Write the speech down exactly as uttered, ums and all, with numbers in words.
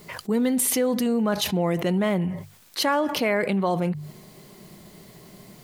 women still do much more than men. Childcare involving